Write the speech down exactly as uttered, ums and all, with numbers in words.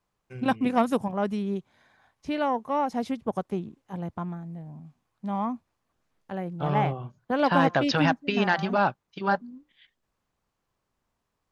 อืเรามีความสุขมของเราดีที่เราก็ใช้ชีวิตปกติอะไรประมาณหนึ่งเนาะอะไรอย่างเออเงี้ยแหละแล้วเราใช่ก็แฮปปี้แต่เชลแฮปปี้ขึ้นใช่ไหมนะที่ว่าที่ว่า